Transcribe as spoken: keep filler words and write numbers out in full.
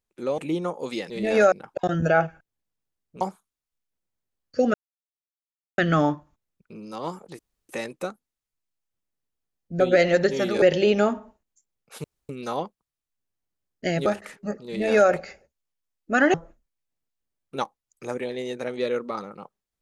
Londra o Vienna? New York, Londra. No. Come no? No, ritenta. Va bene, ho detto tu Berlino? No. Eh, New York. New, New York. York. Ma non è... No, la prima linea tranviaria urbana, no.